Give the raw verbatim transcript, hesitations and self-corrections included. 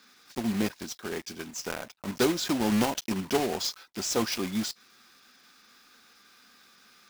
full myth is created instead. And those who will not endorse the socially useful